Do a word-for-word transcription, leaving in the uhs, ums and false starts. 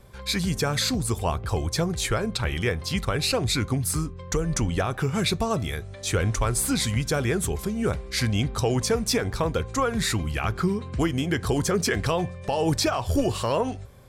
是一家数字化口腔全产业链集团上市公司，专注牙科二十八年，全传四十余家连锁分院，是您口腔健康的专属牙科，为您的口腔健康保驾护航。